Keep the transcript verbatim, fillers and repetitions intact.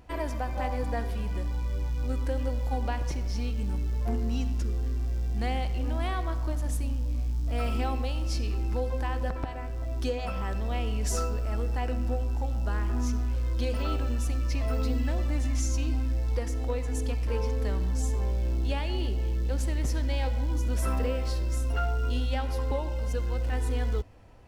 as batalhas da vida, lutando um combate digno, bonito, né? E não é uma coisa assim, é, realmente voltada para a guerra, não é isso. É lutar um bom combate, guerreiro no sentido de não desistir das coisas que acreditamos. E aí, eu selecionei alguns dos trechos e aos poucos eu vou trazendo